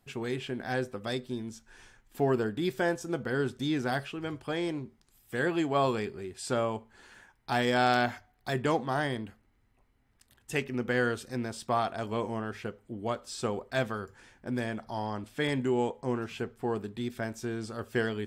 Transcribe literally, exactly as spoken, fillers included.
situation as the Vikings for their defense, and the Bears D has actually been playing fairly well lately. So I uh, I don't mind taking the Bears in this spot at low ownership whatsoever. And then on FanDuel, ownership for the defenses are fairly